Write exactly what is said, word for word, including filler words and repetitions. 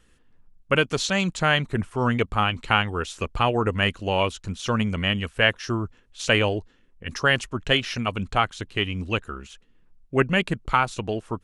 but at the same time conferring upon Congress the power to make laws concerning the manufacture, sale, and transportation of intoxicating liquors, would make it possible for